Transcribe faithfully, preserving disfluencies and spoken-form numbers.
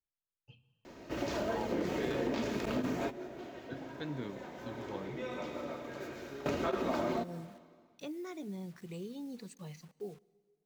밴드 누구 좋아해? 저는 옛날에는 그 레이니도 좋아했었고